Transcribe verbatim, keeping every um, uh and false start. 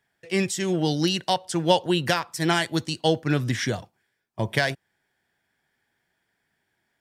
into will lead up to what we got tonight with the open of the show. Okay?